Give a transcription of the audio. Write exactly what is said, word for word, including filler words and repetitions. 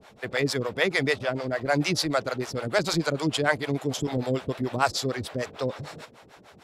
dei paesi europei che invece hanno una grandissima tradizione. Questo si traduce anche in un consumo molto più basso rispetto